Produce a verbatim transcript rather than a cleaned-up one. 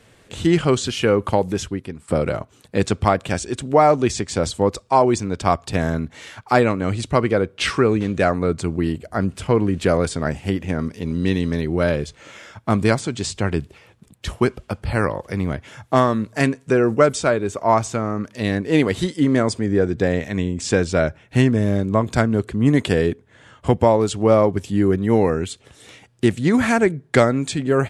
He hosts a show called This Week in Photo. It's a podcast. It's wildly successful. It's always in the top ten. I don't know. He's probably got a trillion downloads a week. I'm totally jealous, and I hate him in many, many ways. Um, they also just started Twip Apparel. Anyway, um, and their website is awesome. And anyway, he emails me the other day, and he says, uh, hey, man, long time no communicate. Hope all is well with you and yours. If you had a gun to your